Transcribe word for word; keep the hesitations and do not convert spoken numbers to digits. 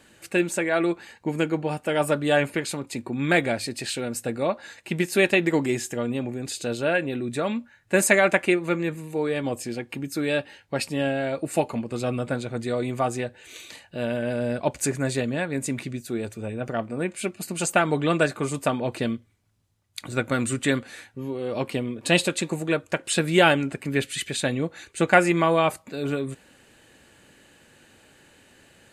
W tym serialu głównego bohatera zabijają w pierwszym odcinku. Mega się cieszyłem z tego. Kibicuję tej drugiej stronie, mówiąc szczerze, nie ludziom. Ten serial takie we mnie wywołuje emocje, że kibicuję właśnie ufokom, bo to żadna ten, że chodzi o inwazję e, obcych na ziemię, więc im kibicuję tutaj, naprawdę. No i po prostu przestałem oglądać, tylko rzucam okiem, że tak powiem, rzuciłem okiem. Część odcinków w ogóle tak przewijałem na takim, wiesz, przyspieszeniu. Przy okazji mała... W, że